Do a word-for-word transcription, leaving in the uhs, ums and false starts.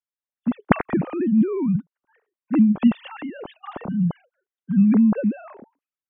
is popularly known in Visayas Islands and Mindanao.